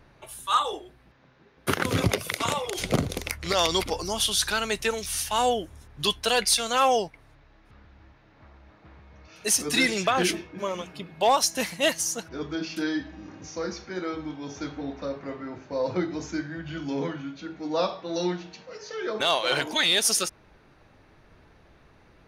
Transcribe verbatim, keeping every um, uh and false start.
Um foul? Um foul? Não, não pode. Nossa, os caras meteram um foul do tradicional. Esse trilho deixei... embaixo, mano, que bosta é essa? Eu deixei só esperando você voltar pra ver o foul e você viu de longe, tipo, lá longe, tipo, isso aí é um Não, foul. Eu reconheço essa...